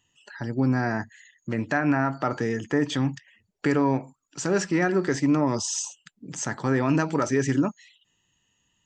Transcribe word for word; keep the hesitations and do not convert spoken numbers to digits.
alguna ventana, parte del techo, pero ¿sabes qué? Algo que sí nos sacó de onda, por así decirlo,